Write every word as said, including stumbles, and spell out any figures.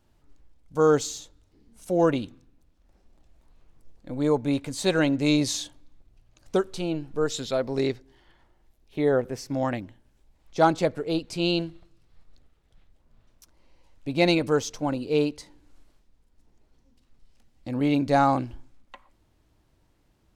verse forty. And we will be considering these thirteen verses, I believe, here this morning. John chapter eighteen, beginning at verse twenty-eight, and reading down